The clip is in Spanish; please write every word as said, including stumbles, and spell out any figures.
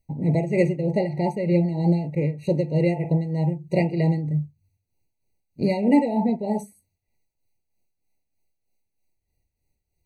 Me parece que si te gusta el ska sería una banda que yo te podría recomendar tranquilamente. ¿Y alguna que vos me puedas